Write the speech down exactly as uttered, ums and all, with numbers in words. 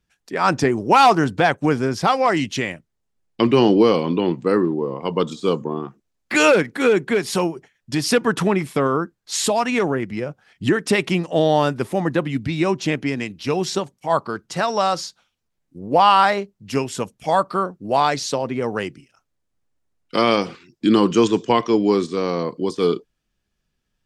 Deontay Wilder's back with us. How are you, champ? I'm doing well. I'm doing very well. How about yourself, Brian? Good, good, good. So December twenty-third, Saudi Arabia, you're taking on the former W B O champion in Joseph Parker. Tell us why Joseph Parker, why Saudi Arabia? Uh, you know, Joseph Parker was uh, was a